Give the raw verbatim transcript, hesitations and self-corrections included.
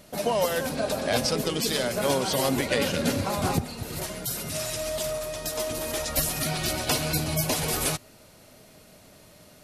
Forward, and Santa Lucia goes on vacation.